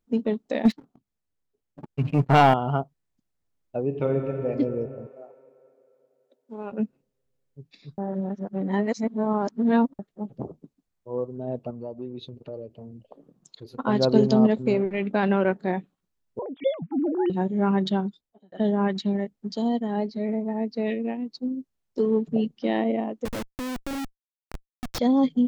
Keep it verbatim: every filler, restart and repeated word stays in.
नहीं करते हैं। हाँ हाँ, अभी थोड़े दिन रहने देते हैं और जैसे तो मैं और मैं पंजाबी भी सुनता रहता हूँ। जैसे पंजाबी आजकल में तो मेरा आपने फेवरेट गाना हो रखा है राजा राजड़ जा राजड़ राजड़ राजड़ तू भी क्या याद चाहिए